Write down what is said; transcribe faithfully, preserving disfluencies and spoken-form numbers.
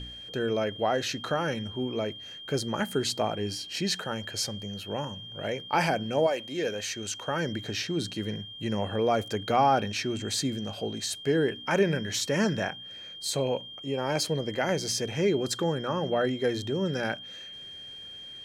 They're like, why is she crying? Who, like, because my first thought is she's crying because something's wrong, right? I had no idea that she was crying because she was giving, you know, her life to God and she was receiving the Holy Spirit. I didn't understand that. So, you know, I asked one of the guys, I said, hey, what's going on? Why are you guys doing that?